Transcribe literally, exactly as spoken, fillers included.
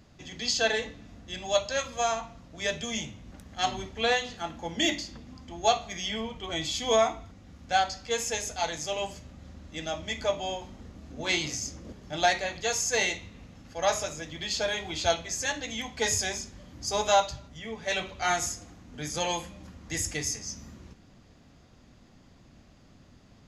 The judiciary in whatever we are doing, and we pledge and commit to work with you to ensure that cases are resolved in amicable ways. And like I've just said, for us as the judiciary, we shall be sending you cases so that you help us resolve these cases.